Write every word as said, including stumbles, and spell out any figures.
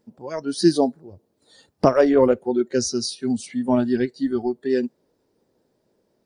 temporaire de ces emplois. Par ailleurs, la Cour de cassation, suivant la directive européenne